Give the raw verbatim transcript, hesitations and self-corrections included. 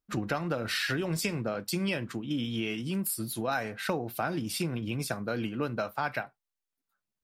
主张的实用性的经验主义也因此阻碍受反理性影响的理论的发展。